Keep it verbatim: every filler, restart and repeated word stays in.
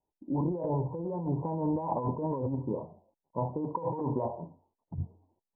Urriaren seian izanen da aurtengo edizioa, Gasteizko Foru Plazan.